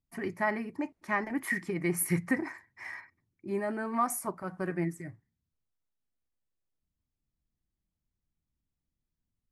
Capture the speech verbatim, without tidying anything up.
Sonra İtalya'ya gitmek kendimi Türkiye'de hissettim. İnanılmaz sokakları benziyor.